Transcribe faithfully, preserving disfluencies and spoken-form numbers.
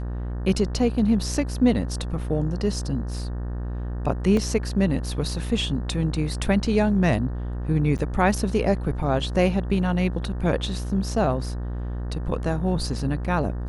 It had taken him six minutes to perform the distance. But these six minutes were sufficient to induce twenty young men who knew the price of the equipage they had been unable to purchase themselves to put their horses in a gallop